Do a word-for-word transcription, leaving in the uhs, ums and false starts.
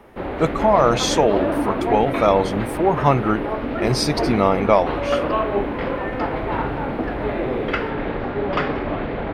The car sold for twelve thousand four hundred sixty-nine dollars.